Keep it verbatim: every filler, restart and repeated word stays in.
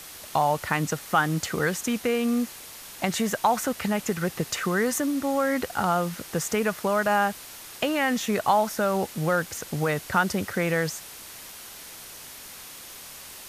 all kinds of fun touristy things. And she's also connected with the tourism board of the state of Florida. And she also works with content creators.